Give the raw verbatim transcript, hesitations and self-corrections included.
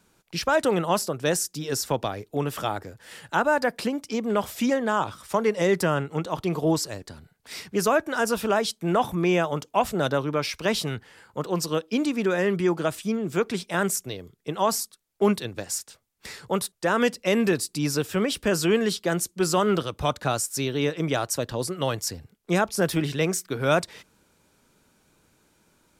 Die Spaltung in Ost und West, die ist vorbei, ohne Frage. Aber da klingt eben noch viel nach, von den Eltern und auch den Großeltern. Wir sollten also vielleicht noch mehr und offener darüber sprechen und unsere individuellen Biografien wirklich ernst nehmen, in Ost und in West. Und damit endet diese für mich persönlich ganz besondere Podcast-Serie im Jahr zweitausendneunzehn. Ihr habt es natürlich längst gehört.